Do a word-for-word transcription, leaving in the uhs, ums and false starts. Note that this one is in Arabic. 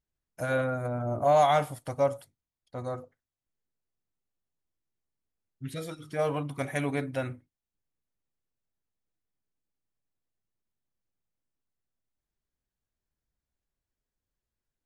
اه, آه عارفه، افتكرته افتكرت. مسلسل الاختيار برضو كان حلو جدا.